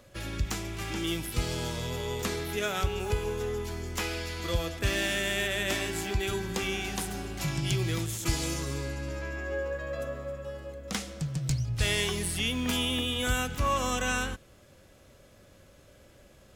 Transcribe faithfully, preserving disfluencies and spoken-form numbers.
Me envolve amor, protege o meu riso e o meu choro. Tens de mim agora